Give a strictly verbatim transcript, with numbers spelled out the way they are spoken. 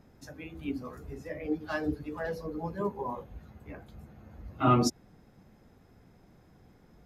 disabilities, or is there any kind of difference on the model, or yeah? Um,